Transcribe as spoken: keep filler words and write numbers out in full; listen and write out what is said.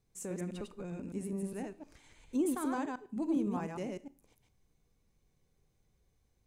söylüyorum çok e, izninizle. İnsanlar bu minvalde